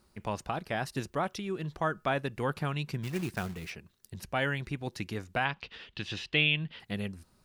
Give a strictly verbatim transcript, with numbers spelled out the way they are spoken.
Saint Paul's Podcast is brought to you in part by the Door County Community Foundation, inspiring people to give back, to sustain, and advance